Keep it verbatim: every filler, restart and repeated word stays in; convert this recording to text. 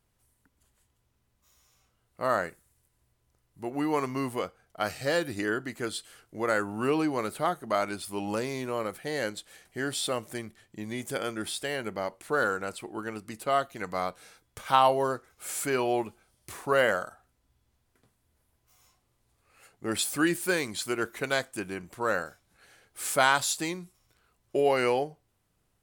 All right. But we want to move a, ahead here because what I really want to talk about is the laying on of hands. Here's something you need to understand about prayer, and that's what we're going to be talking about. Power-filled prayer. There's three things that are connected in prayer: fasting, oil,